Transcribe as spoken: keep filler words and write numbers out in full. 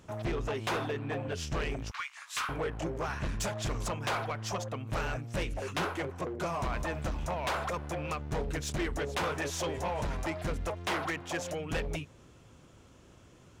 Feels a healing in a strange way. Somewhere do I touch them? Somehow I trust them. Find faith, looking for God in the heart, up in my broken spirits. But it's so hard because the fear, it just won't let me